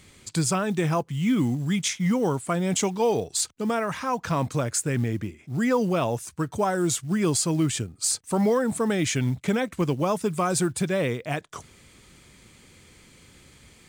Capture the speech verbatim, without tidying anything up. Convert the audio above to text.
It's designed to help you reach your financial goals, no matter how complex they may be. Real wealth requires real solutions. For more information, connect with a wealth advisor today at